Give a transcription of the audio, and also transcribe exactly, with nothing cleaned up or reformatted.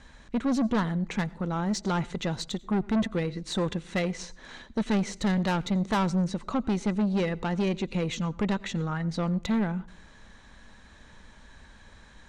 It was a bland, tranquilized, life-adjusted, group-integrated sort of face, the face turned out in thousands of copies every year by the educational production lines on Terra.